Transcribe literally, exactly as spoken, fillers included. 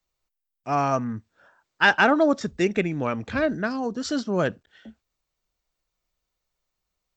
Um, I I don't know what to think anymore. I'm kind now this is what